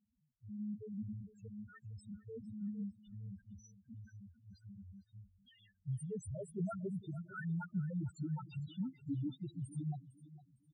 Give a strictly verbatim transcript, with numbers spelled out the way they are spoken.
Und jetzt heißt es, wenn wir einen Nackenheim des Thema Technik, wie wichtig das Thema